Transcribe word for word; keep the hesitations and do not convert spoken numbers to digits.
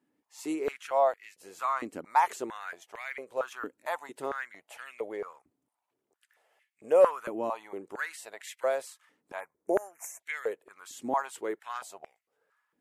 C H R is designed to maximize driving pleasure every time you turn the wheel. Know that while you embrace and express that bold spirit in the smartest way possible,